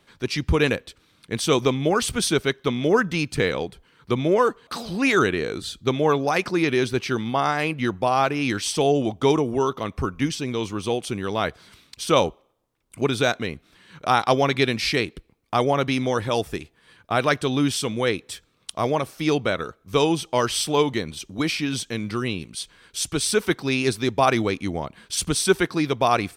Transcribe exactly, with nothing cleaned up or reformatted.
that you put in it. And so the more specific, the more detailed, the more clear it is, the more likely it is that your mind, your body, your soul will go to work on producing those results in your life. So what does that mean? I, I want to get in shape. I want to be more healthy. I'd like to lose some weight. I want to feel better. Those are slogans, wishes, and dreams. Specifically is the body weight you want. Specifically the body